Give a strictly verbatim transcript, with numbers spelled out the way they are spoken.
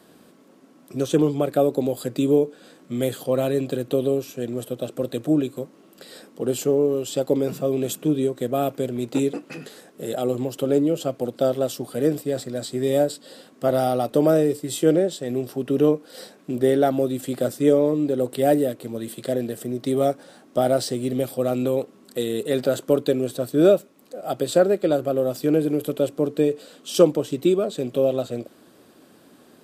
Nos hemos marcado como objetivo mejorar entre todos en nuestro transporte público. Por eso se ha comenzado un estudio que va a permitir eh, a los mostoleños aportar las sugerencias y las ideas para la toma de decisiones en un futuro de la modificación de lo que haya que modificar en definitiva para seguir mejorando eh, el transporte en nuestra ciudad. A pesar de que las valoraciones de nuestro transporte son positivas en todas las encuestas,